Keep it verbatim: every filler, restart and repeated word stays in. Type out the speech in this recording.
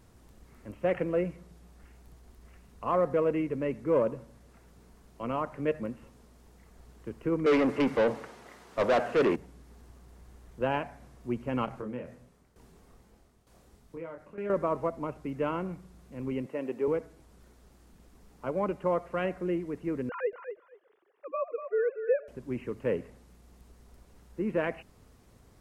And secondly, our ability to make good on our commitments to two million people of that city. That we cannot permit. We are clear about what must be done, and we intend to do it. I want to talk frankly with you tonight about the first steps that we shall take. These actions